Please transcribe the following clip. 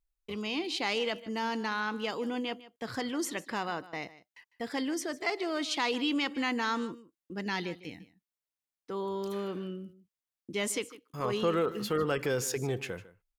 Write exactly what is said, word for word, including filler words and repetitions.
میں شاعر اپنا نام یا انہوں نے تخلص رکھا ہوا ہوتا ہے. تخلص ہوتا ہے جو شاعری میں اپنا نام بنا لیتے ہیں. تو جیسے کوئی sort of like a signature.